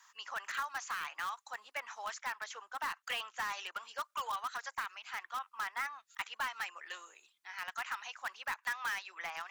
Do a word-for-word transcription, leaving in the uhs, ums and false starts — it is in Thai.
มีคนเข้ามาสายเนาะคนที่เป็นโฮสต์การประชุมก็แบบเกรงใจหรือบางทีก็กลัวว่าเขาจะตามไม่ทันก็มานั่งอธิบายใหม่หมดเลยนะคะแล้วก็ทำให้คนที่แบบนั่งมาอยู่แล้ว